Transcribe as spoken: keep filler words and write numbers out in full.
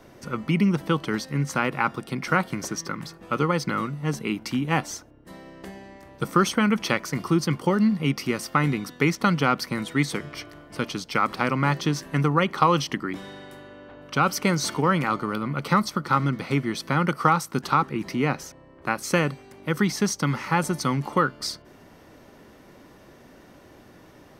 of beating the filters inside applicant tracking systems, otherwise known as A T S. The first round of checks includes important A T S findings based on JobScan's research, such as job title matches and the right college degree. JobScan's scoring algorithm accounts for common behaviors found across the top A T S. That said, every system has its own quirks.